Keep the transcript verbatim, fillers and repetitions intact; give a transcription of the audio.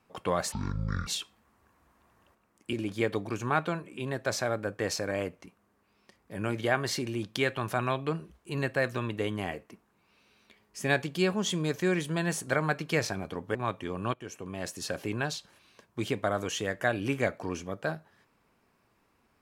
οκτώ ασθενείς. Η ηλικία των κρουσμάτων είναι τα σαράντα τέσσερα έτη, ενώ η διάμεση ηλικία των θανόντων είναι τα εβδομήντα εννέα έτη. Στην Αττική έχουν σημειωθεί ορισμένες δραματικές ανατροπές, ότι ο νότιος τομέας της Αθήνας, που είχε παραδοσιακά λίγα κρούσματα,